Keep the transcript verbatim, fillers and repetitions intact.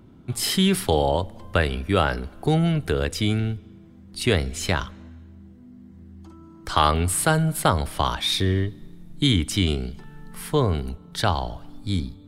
七佛本愿功德经卷下，唐三藏法师意境奉诏译。